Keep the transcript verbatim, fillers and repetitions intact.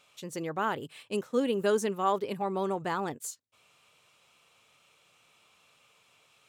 in your body, including those involved in hormonal balance.